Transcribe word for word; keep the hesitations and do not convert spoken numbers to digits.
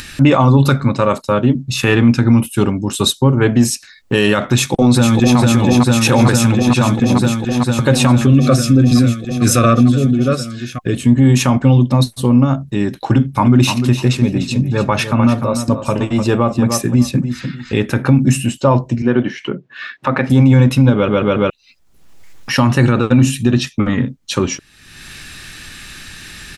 Bir Anadolu takımı taraftarıyım. Şehrimin takımını tutuyorum, Bursaspor, ve biz e, yaklaşık on sene önce şampiyon olduk. Şey, on beş sene önce şampiyon olduk. Fakat şampiyonluk aslında bizim zararımız oldu biraz. E, çünkü şampiyon olduktan sonra e, kulüp tam böyle şirketleşmediği için ve başkanlar da aslında parayı cebe atmak istediği için e, takım üst üste alt liglere düştü. Fakat yeni yönetimle beraber beraber şu an tekrardan üst liglere çıkmaya çalışıyor.